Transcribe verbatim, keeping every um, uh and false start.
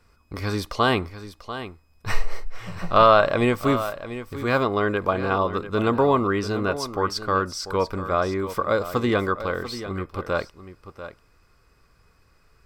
Because he's playing. Because he's playing. uh, I mean, if we've, uh, I mean, if, if we haven't learned it by now, the, the number one reason that sports cards go up in value for uh, for the younger players. Let me put that. Let me put that.